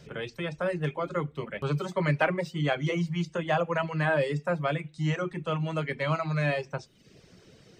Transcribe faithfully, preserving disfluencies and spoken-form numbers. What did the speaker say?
Pero esto ya está desde el cuatro de octubre. Vosotros comentarme si habíais visto ya alguna moneda de estas, ¿vale? Quiero que todo el mundo que tenga una moneda de estas